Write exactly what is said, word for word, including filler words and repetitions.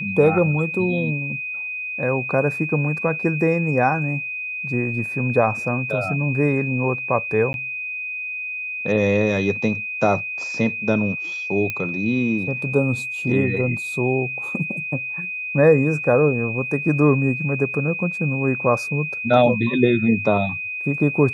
pega Ah, muito e um, é, o cara fica muito com aquele D N A, né? De, de filme de ação, então você tá, não vê ele em outro papel. é, aí tem que estar sempre dando um soco ali. Sempre dando uns tiros, dando soco. Não é isso, cara. Eu vou ter que dormir aqui, mas depois nós continuamos aí com o assunto. Não, Tá bom? beleza, então. Fica aí curtindo.